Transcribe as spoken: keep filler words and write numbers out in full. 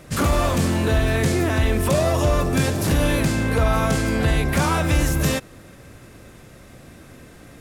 Kom deg heim for å betrygge meg. Hva hvis